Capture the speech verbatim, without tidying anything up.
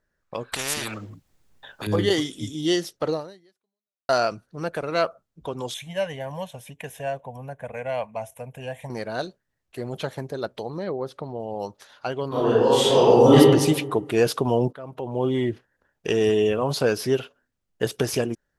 Sí, Okey. no. Eh, Oye, y y y es, perdón, ¿eh? ¿Y es ah, una carrera conocida, digamos, así que sea como una carrera bastante ya general, que mucha gente la tome, o es como algo novedoso o muy específico, que es como un campo muy, eh, vamos a decir, especializado?